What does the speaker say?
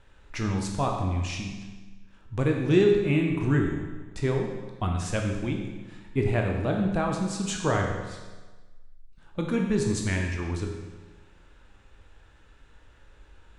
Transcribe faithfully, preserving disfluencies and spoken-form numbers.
Journals fought the new sheet, but it lived and grew till, on the seventh week, it had eleven thousand subscribers. A good business manager was a